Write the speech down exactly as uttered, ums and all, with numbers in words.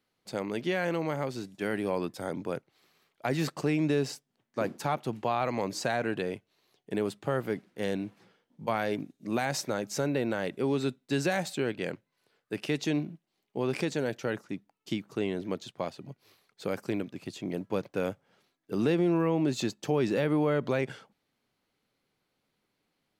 I'm like, yeah, I know my house is dirty all the time, but I just cleaned this like top to bottom on Saturday, and it was perfect. And by last night, Sunday night, it was a disaster again. The kitchen, well, the kitchen I try to keep, keep clean as much as possible, so I cleaned up the kitchen again. But the the living room is just toys everywhere. Blank.